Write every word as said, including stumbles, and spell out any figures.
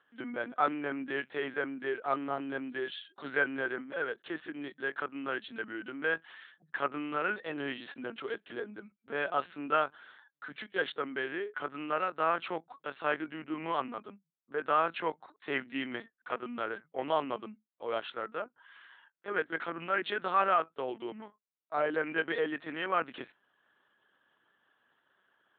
ben annemdir, teyzemdir, anneannemdir, kuzenlerim. Evet, kesinlikle kadınlar içinde büyüdüm ve kadınların enerjisinden çok etkilendim. Ve aslında küçük yaştan beri kadınlara daha çok saygı duyduğumu anladım. Ve daha çok sevdiğimi, kadınları, onu anladım o yaşlarda. Evet, ve kadınlar için daha rahat da olduğumu. Ailemde bir el yeteneği vardı kesin.